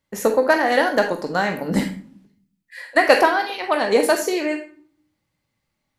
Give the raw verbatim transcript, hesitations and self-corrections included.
そこから選んだことないもんね。なんかたまにほら、優しいウェ